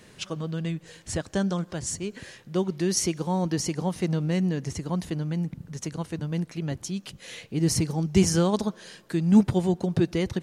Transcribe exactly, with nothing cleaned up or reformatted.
Je crois qu'on en a eu certains dans le passé, donc de ces grands, de ces grands phénomènes, de ces grands phénomènes, de ces grands phénomènes climatiques et de ces grands désordres que nous provoquons peut-être.